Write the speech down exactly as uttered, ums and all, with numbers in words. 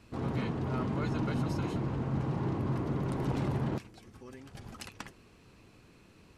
Okay, um, where's the petrol station? It's reporting.